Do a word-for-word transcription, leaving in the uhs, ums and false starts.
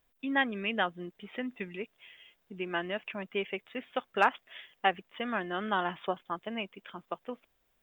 inanimé dans une piscine publique. Des manœuvres qui ont été effectuées sur place. La victime, un homme dans la soixantaine, a été transporté au